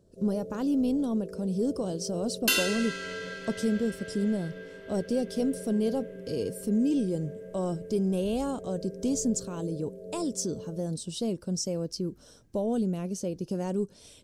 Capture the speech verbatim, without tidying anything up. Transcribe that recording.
Må jeg bare lige minde om, at Connie Hedegaard altså også var borgerlig og kæmpede for klimaet. Og at det at kæmpe for netop øh, familien og det nære og det decentrale jo altid har været en socialkonservativ borgerlig mærkesag. Det kan være, at du